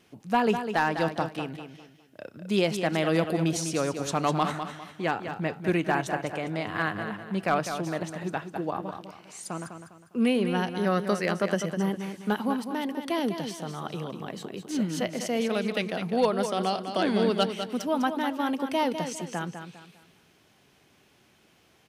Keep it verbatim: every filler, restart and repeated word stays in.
välittää jotakin viestiä, meillä on joku missio, joku sanoma, ja me pyritään sitä tekemään meidän äänellä. Mikä olisi sun mielestä hyvä kuvaava sana? Niin, mä joo, tosiaan totesin, että mä, mä huomasin, että mä en niin kuin käytä sanaa ilmaisu itse. Se, se ei ole mitenkään huono sana tai muuta, mutta huomaan, että mä en vaan niin kuin käytä sitä.